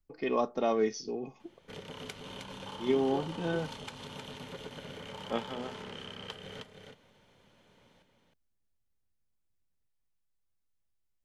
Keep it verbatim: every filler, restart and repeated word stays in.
Que lo atravesó. ¿Qué onda? Ajá.